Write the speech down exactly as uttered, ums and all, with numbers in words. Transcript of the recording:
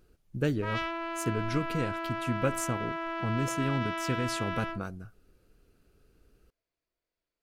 D'ailleurs, c'est le Joker qui tue Bat-Saro en essayant de tirer sur Batman.